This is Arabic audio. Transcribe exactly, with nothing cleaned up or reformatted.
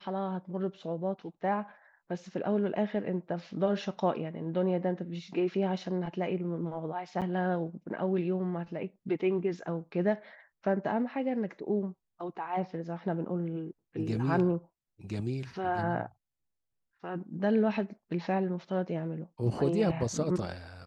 مرحلة هتمُر بصعوبات وبتاع، بس في الأول والآخر أنت في دار شقاء، يعني الدنيا ده أنت مش جاي فيها عشان هتلاقي الم المواضيع سهلة ومن أول يوم هتلاقيك بتنجز أو كده، فأنت أهم حاجة إنك تقوم أو تعافر زي ما إحنا بنقول جميل بالعامي. جميل ف جميل. فده اللي الواحد بالفعل المفترض يعمله، ما وخديها ي ببساطة م يا